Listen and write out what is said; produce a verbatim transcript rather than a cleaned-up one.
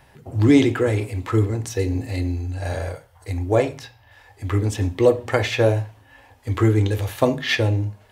Really great improvements in, in, uh, in weight, improvements in blood pressure, improving liver function,